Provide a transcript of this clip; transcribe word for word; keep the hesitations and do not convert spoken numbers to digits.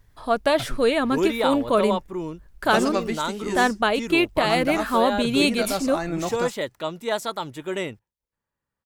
হতাশ হয়ে আমাকে ফোন করেন কারণ তার বাইকের টায়ারের হাওয়া বেরিয়ে গেছিল।